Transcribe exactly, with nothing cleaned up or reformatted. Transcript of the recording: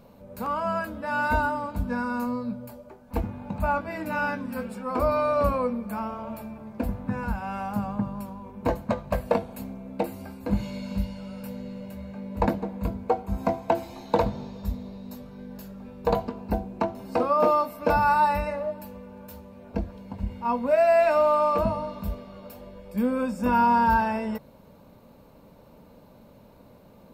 Gone down, down, Babylon, your throne gone down. So fly away, oh, to Zion.